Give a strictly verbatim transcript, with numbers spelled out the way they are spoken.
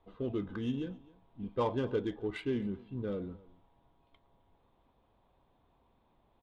En fond de grille, il parvient à décrocher une finale.